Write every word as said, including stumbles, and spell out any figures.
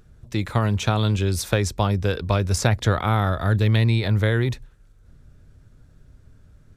The current challenges faced by the by the sector are, are they many and varied?